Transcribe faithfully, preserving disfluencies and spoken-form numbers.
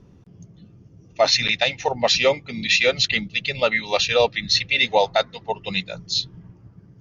Facilitar informació en condicions que impliquin la violació del principi d'igualtat d'oportunitats.